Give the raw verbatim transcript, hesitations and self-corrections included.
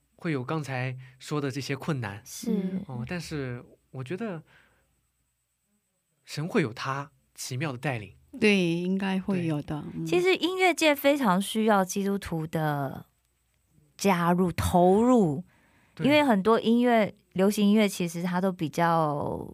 会有刚才说的这些困难，是、哦、但是我觉得神会有他奇妙的带领，对，应该会有的、嗯、其实音乐界非常需要基督徒的加入投入，因为很多音乐流行音乐其实它都比较